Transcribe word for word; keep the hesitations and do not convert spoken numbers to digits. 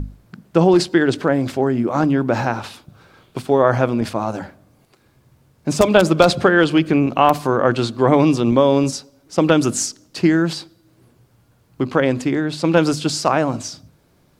The Holy Spirit is praying for you on your behalf before our Heavenly Father. And sometimes the best prayers we can offer are just groans and moans. Sometimes it's tears. We pray in tears. Sometimes it's just silence.